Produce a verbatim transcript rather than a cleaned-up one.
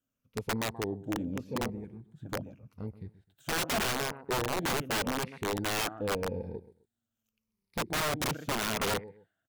tutto sommato buonissimo, possiamo dirlo, possiamo dirlo. Anche sulla parola eh, viene fuori una scena eh, che può impressionare